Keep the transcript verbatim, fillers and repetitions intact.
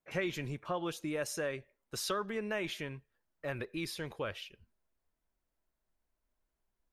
occasion, he published the essay "The Serbian Nation and the Eastern Question".